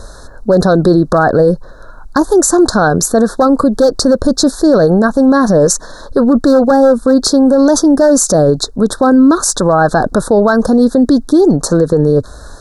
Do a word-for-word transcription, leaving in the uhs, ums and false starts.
went on Biddy brightly. I think sometimes that if one could get to the pitch of feeling nothing matters, it would be a way of reaching the letting go stage, which one must arrive at before one can even begin to live in the